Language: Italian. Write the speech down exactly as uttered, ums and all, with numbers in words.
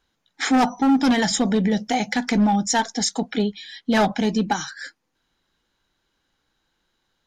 Fu appunto nella sua biblioteca che Mozart scoprì le opere di Bach.